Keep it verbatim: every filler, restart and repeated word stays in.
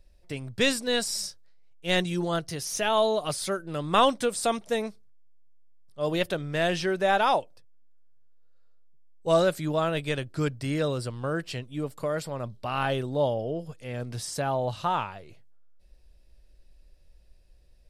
business and you want to sell a certain amount of something, well, we have to measure that out. Well, if you want to get a good deal as a merchant, you, of course, want to buy low and sell high.